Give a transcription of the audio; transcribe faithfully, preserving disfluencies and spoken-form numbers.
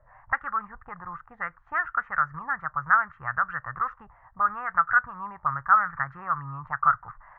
Takie wąziutkie dróżki, że ciężko się rozminąć, a poznałem ci ja dobrze te dróżki, bo niejednokrotnie nimi pomykałem w nadziei ominięcia korków.